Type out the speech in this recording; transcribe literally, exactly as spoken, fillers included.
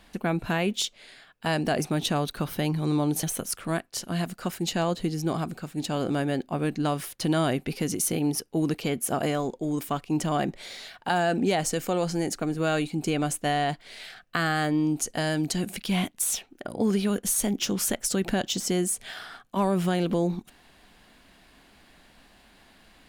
Instagram page. Um, that is my child coughing on the monitor. Yes, that's correct. I have a coughing child. Who does not have a coughing child at the moment? I would love to know, because it seems all the kids are ill all the fucking time. Um, yeah, so follow us on Instagram as well. You can D M us there. And um, don't forget, all of your essential sex toy purchases are available